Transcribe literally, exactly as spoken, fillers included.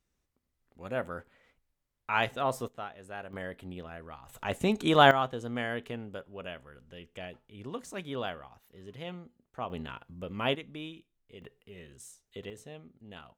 whatever. I also thought, is that American Eli Roth? I think Eli Roth is American, but whatever. The guy, he looks like Eli Roth. Is it him? Probably not. But might it be? It is. It is him? No.